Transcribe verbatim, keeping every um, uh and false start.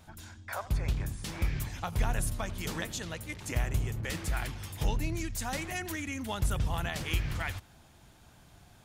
Come take a seat. I've got a spiky erection like your daddy at bedtime, holding you tight and reading Once Upon a Hate Crime.